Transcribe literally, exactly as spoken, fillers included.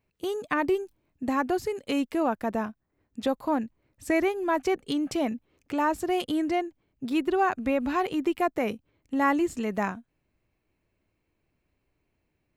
ᱤᱧ ᱟᱹᱰᱤᱧ ᱫᱷᱟᱫᱚᱥᱤᱧ ᱟᱹᱭᱠᱟᱹᱣ ᱟᱠᱟᱫᱟ ᱡᱚᱠᱷᱚᱱ ᱥᱮᱹᱨᱮᱹᱧ ᱢᱟᱪᱮᱫ ᱤᱧ ᱴᱷᱮᱱ ᱠᱞᱟᱥᱨᱮ ᱤᱧᱨᱮᱱ ᱜᱤᱫᱽᱨᱟᱹᱣᱟᱜ ᱵᱮᱵᱷᱟᱨ ᱤᱫᱤ ᱠᱟᱛᱮᱭ ᱞᱟᱹᱞᱤᱥ ᱞᱮᱫᱟ ᱾